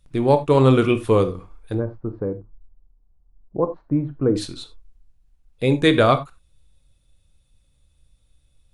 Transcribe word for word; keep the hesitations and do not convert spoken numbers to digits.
They walked on a little further, and Esther said, "What's these places? Ain't they dark?"